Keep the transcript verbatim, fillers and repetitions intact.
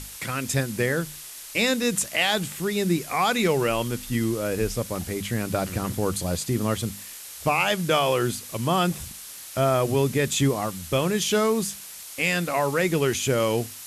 content there. And it's ad-free in the audio realm if you uh, hit us up on patreon.com forward slash Stephen Larson. five dollars a month uh, will get you our bonus shows and our regular show